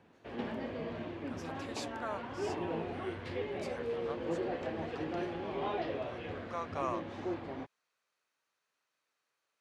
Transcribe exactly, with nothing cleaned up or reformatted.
사태 심각성을 잘 몰라서 물가가